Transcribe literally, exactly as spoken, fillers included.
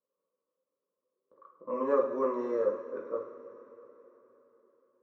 у меня агония это